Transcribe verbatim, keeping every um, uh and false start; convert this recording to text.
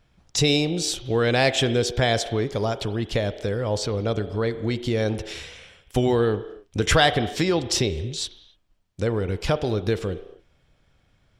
Teams were in action this past week. A lot to recap there. Also another great weekend for the track and field teams. They were at a couple of different